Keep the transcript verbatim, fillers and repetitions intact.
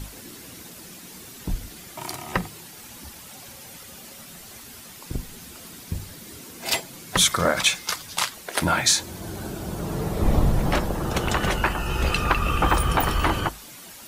Scratch. Nice.